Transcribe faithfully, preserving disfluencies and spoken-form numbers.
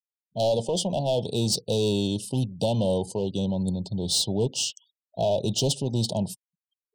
Uh, the first one I have is a free demo for a game on the Nintendo Switch. Uh, it just released on